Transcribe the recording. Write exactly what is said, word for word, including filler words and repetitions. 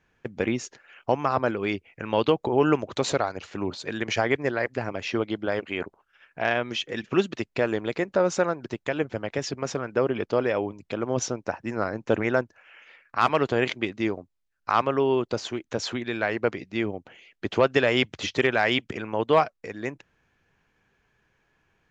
باريس. هم عملوا ايه؟ الموضوع كله مقتصر عن الفلوس. اللي مش عاجبني اللعيب ده همشيه واجيب لعيب غيره. آه مش الفلوس بتتكلم، لكن انت مثلا بتتكلم في مكاسب مثلا الدوري الايطالي، او نتكلموا مثلا تحديدا عن انتر ميلان. عملوا تاريخ بايديهم، عملوا تسويق تسويق للعيبه بايديهم. بتودي لعيب، بتشتري لعيب. الموضوع اللي انت